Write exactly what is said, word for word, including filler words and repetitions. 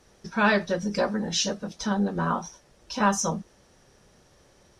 Deprived of the governorship of Teignmouth Castle.